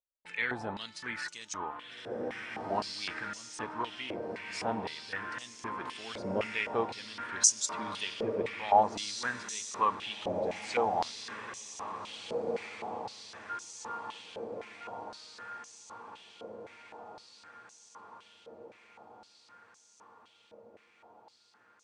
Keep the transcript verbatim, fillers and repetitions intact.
airs a monthly schedule. One week a month it will be Sunday, then ten Pivot Force, Monday Pokemon Christmas, Tuesday Pivot Ball Z, Wednesday Club Pikachu, and so on.